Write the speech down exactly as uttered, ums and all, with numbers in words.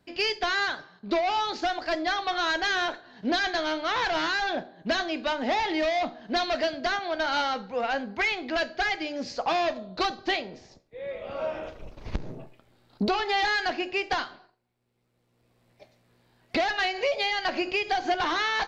Kita doon sa kanyang mga anak na nangangaral ng Ebanghelyo na magandang uh, and bring glad tidings of good things. Doon niya yan nakikita. Kaya nga hindi niya yan nakikita sa lahat